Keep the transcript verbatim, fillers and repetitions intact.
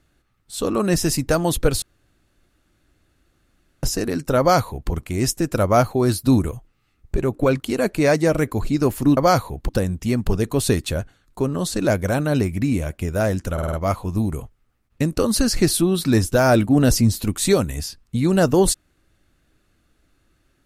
Solo necesitamos personas para hacer el trabajo, porque este trabajo es duro. Pero cualquiera que haya recogido fruto trabajo en tiempo de cosecha, conoce la gran alegría que da el trabajo duro. Entonces Jesús les da algunas instrucciones y una dosis